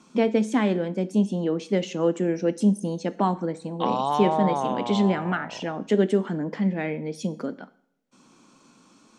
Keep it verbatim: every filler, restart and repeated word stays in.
应该在下一轮在进行游戏的时候，就是说进行一些报复的行为、哦、泄愤的行为，这是两码事哦，这个就很能看出来人的性格的。